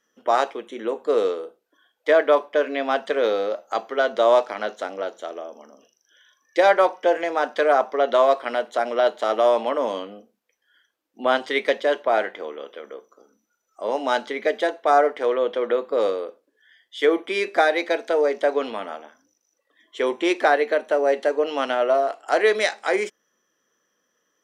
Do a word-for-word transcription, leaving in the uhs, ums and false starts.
पाहत होती लोक, त्या डॉक्टरने मात्र आपला दवाखाना चांगला चालावा म्हणून त्या डॉक्टरने मात्र आपला दवाखाना चांगला चालावा म्हणून मांत्रिकाच्याच पार ठेवलं होतं डोकं. अहो मांत्रिकाच्याच पार ठेवलं होतं डोकं. शेवटी कार्यकर्ता वैतागून म्हणाला शेवटी कार्यकर्ता वैतागून म्हणाला अरे मी आयुष्य